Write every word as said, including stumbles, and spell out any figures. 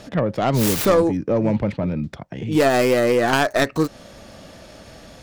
I haven't watched so, uh, One Punch Man in the time. Yeah, yeah, yeah. I, I,